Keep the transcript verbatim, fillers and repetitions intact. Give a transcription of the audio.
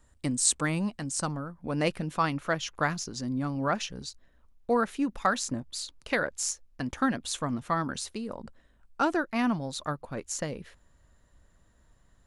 In spring and summer, when they can find fresh grasses and young rushes, or a few parsnips, carrots, and turnips from the farmer's field, other animals are quite safe.